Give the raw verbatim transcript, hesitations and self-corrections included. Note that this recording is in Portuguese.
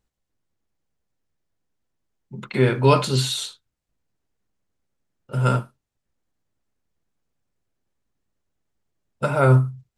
Porque gotas. Aham. Aham.